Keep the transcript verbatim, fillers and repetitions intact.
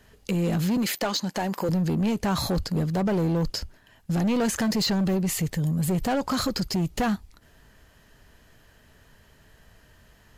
אבי נפטר שנתיים קודם, ואמי הייתה אחות, והיא עבדה בלילות, ואני לא הסכמתי לשלם בייביסיטרים, אז היא הייתה לוקחת אותי איתה,